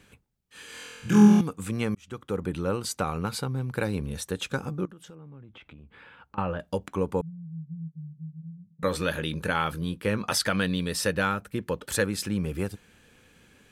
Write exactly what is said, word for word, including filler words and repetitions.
Dům, v němž doktor bydlel, stál na samém kraji městečka a byl docela maličký, ale obklopovaný rozlehlým trávníkem a s kamennými sedátky pod převislými větvemi.